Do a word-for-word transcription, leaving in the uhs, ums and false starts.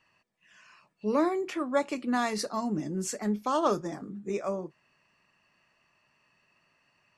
Learn to recognize omens and follow them, the old